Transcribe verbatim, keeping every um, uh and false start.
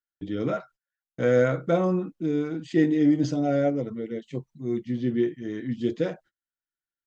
diyorlar. Ee, ben onun e, şeyini evini sana ayarlarım öyle çok e, cüzi bir e, ücrete.